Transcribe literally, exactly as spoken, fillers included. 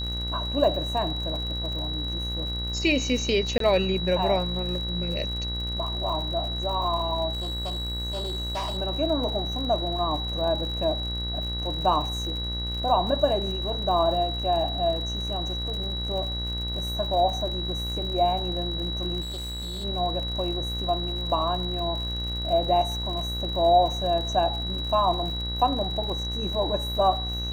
Ma tu l'hai presente l'acchiappasogni, giusto? Sì, sì, sì, ce l'ho il libro, Eh, però non l'ho mai letto. ma guarda, già soltanto solo il fa- a meno che io non lo confonda con un altro, eh, perché eh, può darsi, però a me pare di ricordare che eh, ci sia a un certo punto questa cosa di questi alieni den- dentro l'intestino, che poi questi vanno in bagno ed escono ste cose, cioè mi fanno, fanno un poco schifo questa,